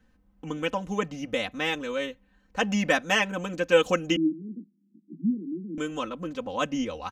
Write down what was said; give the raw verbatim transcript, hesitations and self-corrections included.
มึงไม่ต้องพูดว่าดีแบบแม่งเลยเว้ยถ้าดีแบบแม่งนะมึงจะเจอคนดีมึงหมดแล้วมึงจะบอกว่าดีเหรอวะ